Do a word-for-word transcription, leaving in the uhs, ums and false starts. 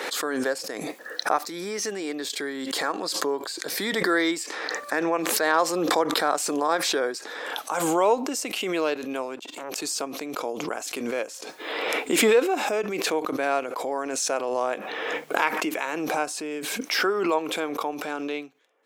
for investing. After years in the industry, countless books, a few degrees, and one thousand podcasts and live shows, I've rolled this accumulated knowledge into something called Rask Invest. If you've ever heard me talk about a core and a satellite, active and passive, true long-term compounding,